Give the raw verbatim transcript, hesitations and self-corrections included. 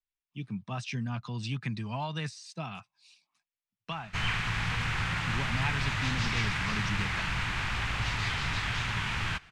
You can bust your knuckles. You can do all this stuff. But what matters at the end of the day is what did you get back?